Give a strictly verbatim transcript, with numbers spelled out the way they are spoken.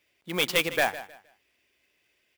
You may take it back.